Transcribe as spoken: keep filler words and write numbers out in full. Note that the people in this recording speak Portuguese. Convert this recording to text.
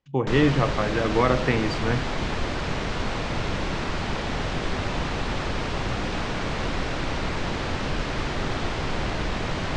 Correio, rapaz, agora tem isso, né?